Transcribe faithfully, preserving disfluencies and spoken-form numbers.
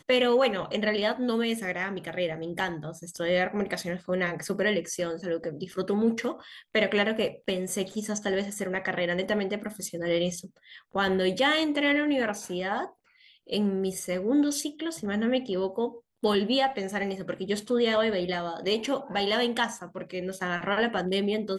Pero bueno, en realidad no me desagrada mi carrera, me encanta. O sea, estudiar comunicaciones fue una súper elección, es algo que disfruto mucho, pero claro que pensé quizás tal vez hacer una carrera netamente profesional en eso. Cuando ya entré a la universidad, en mi segundo ciclo, si mal no me equivoco, volví a pensar en eso, porque yo estudiaba y bailaba. De hecho, bailaba en casa, porque nos agarró la pandemia,